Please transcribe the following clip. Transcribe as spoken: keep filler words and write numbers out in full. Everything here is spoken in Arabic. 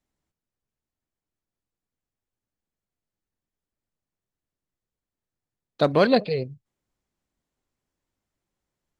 طب بقول لك ايه.